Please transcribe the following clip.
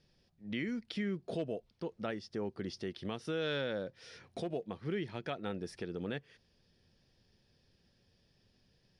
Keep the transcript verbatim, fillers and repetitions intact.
琉球古墓と題してお送りしていきます。古墓、まあ、古い墓なんですけれどもね、